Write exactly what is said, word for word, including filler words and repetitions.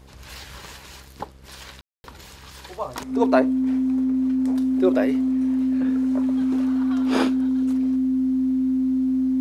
뜨겁다. 뜨겁다.